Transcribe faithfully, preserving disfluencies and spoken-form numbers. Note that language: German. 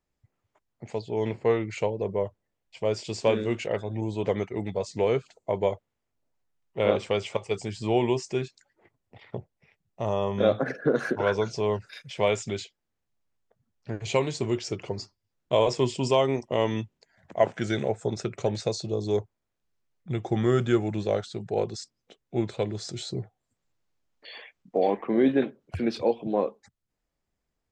einfach so eine Folge geschaut, aber ich weiß nicht, das war halt Mhm. wirklich einfach nur so, damit irgendwas läuft. Aber äh, Ja, ich weiß, ich fand es jetzt nicht so lustig. ja. Ähm, aber sonst so, ich weiß nicht. Ich schaue nicht so wirklich Sitcoms. Aber was würdest du sagen, ähm, abgesehen auch von Sitcoms, hast du da so eine Komödie, wo du sagst, so, boah, das ist ultra lustig so? Boah, Komödien finde ich auch immer